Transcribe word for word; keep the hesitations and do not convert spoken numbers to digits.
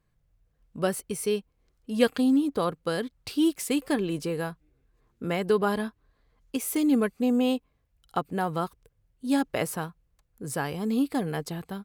بس اسے یقینی طور پر ٹھیک سے کر لیجیے گا۔ میں دوبارہ اس سے نمٹنے میں اپنا وقت یا پیسہ ضائع نہیں کرنا چاہتا۔